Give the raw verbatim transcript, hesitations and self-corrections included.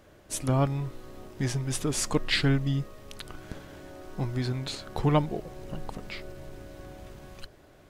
Das Laden. Wir sind Mister Scott Shelby. Und wir sind Columbo. Nein, Quatsch.